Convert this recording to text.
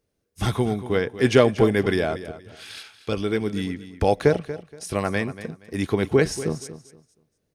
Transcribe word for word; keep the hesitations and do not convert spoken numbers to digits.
Ma comunque è già un po' inebriato. Parleremo di poker, stranamente, e di come questo